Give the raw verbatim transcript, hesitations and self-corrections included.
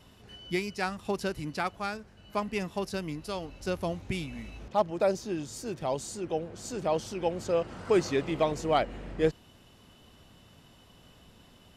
愿意将候车亭加宽，方便候车民众遮风避雨。它不但是四条市公四条市公车汇集的地方之外，也